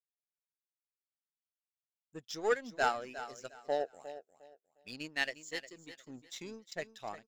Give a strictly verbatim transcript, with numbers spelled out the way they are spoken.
The Jordan Valley is a fault line, meaning that it sits in between two tectonic